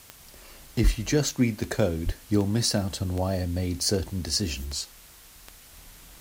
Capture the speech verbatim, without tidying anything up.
If you just read the code, you'll miss out on why I made certain decisions.